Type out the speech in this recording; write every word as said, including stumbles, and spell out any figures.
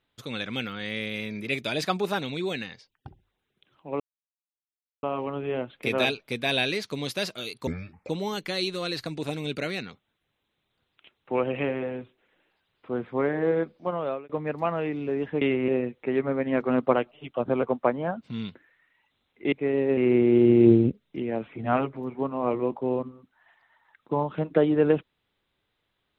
con el hermano en directo. Alex Campuzano, muy buenas. Hola, buenos días. ¿Qué, ¿Qué tal? tal? ¿Qué tal, Alex? ¿Cómo estás? ¿Cómo, cómo ha caído Alex Campuzano en el Praviano? Pues, pues fue, bueno, hablé con mi hermano y le dije que, que yo me venía con él para aquí para hacerle compañía. Mm. Y que y, y al final, pues bueno, habló con, con gente allí del